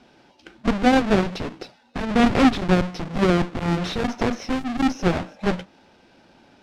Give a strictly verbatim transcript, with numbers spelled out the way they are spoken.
The bear waited, and then interrupted the opening just as he himself had